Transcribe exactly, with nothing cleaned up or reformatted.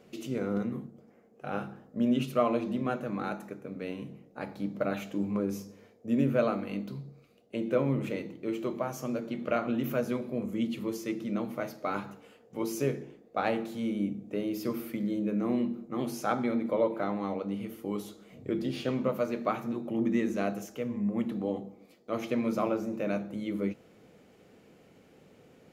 este ano, tá? Ministro aulas de matemática também aqui para as turmas de nivelamento. Então, gente, eu estou passando aqui para lhe fazer um convite, você que não faz parte, você, pai que tem seu filho e ainda não, não sabe onde colocar uma aula de reforço, eu te chamo para fazer parte do Clube de Exatas, que é muito bom. Nós temos aulas interativas,